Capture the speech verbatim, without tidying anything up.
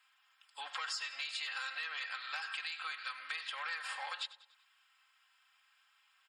ऊपर से नीचे आने में अल्लाह के लिए कोई लंबे चौड़े फौज